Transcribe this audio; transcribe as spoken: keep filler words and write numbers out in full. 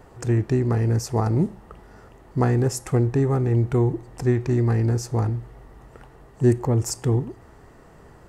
three t minus one minus twenty-one into three t minus one equals to